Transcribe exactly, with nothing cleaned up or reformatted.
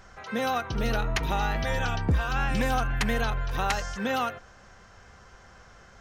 मैं और मेरा भाई मेरा भाई मैं और मेरा भाई मैं और